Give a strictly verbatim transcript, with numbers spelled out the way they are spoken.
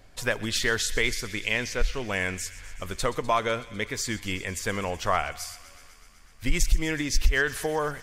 so that we share space of the ancestral lands of the Tocobaga, Miccosukee, and Seminole tribes. These communities cared for